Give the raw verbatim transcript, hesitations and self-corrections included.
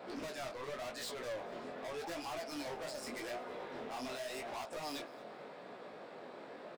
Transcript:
ತುಂಬಾ ಜನ ದೊಡ್ಡ ದೊಡ್ಡ ಆರ್ಟಿಸ್ಟ್ಗಳು ಅವ್ರ ಜೊತೆ ಮಾಡಕ್ಕೆ ನನಗೆ ಅವಕಾಶ ಸಿಕ್ಕಿದೆ. ಆಮೇಲೆ ಈ ಪಾತ್ರವನ್ನು